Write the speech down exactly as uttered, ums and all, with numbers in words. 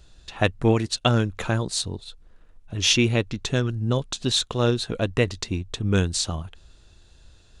had brought its own counsels, and she had determined not to disclose her identity to Mernside.